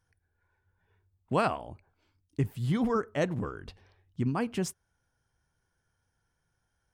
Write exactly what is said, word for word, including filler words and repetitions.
Well, if you were Edward, you might just